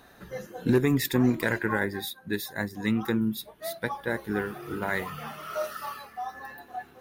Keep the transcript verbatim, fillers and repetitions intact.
Livingston characterizes this as Lincoln's spectacular lie.